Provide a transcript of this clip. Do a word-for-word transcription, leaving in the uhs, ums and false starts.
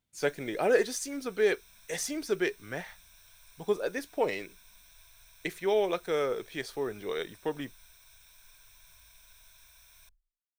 Secondly, I don't, it just seems a bit. It seems a bit meh, because at this point, if you're like a P S four enjoyer, you've probably